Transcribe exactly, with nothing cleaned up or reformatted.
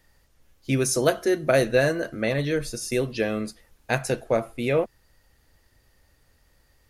He was selected by then manager Cecil Jones Ataquafiyo.